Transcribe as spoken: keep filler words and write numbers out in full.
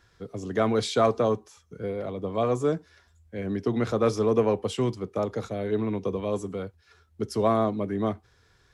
אז לגמרי שאוט-אוט על הדבר הזה. מיתוג מחדש זה לא דבר פשוט, וטל ככה הרים לנו את הדבר הזה בצורה מדהימה.